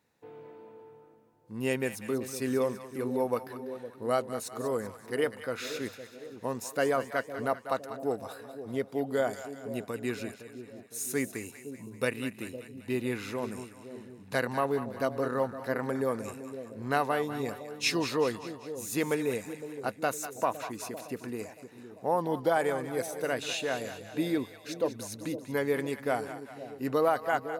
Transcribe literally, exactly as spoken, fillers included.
Немец был силен и ловок, ладно скроен, крепко сшит. Он стоял, как на подковах, не пугай, не побежит. Сытый, бритый, береженый, дармовым добром кормленый, на войне, чужой земле, отоспавшийся в тепле. Он ударил, не стращая, бил, чтоб сбить наверняка. И была как